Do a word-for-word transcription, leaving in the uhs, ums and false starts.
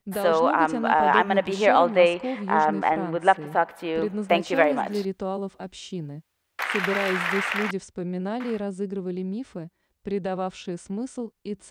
So um, uh, I'm going to be here all day um, and would love to talk to you. Thank you very much. Для ритуалов общины. Собираясь здесь, люди вспоминали и разыгрывали мифы, придававшие смысл и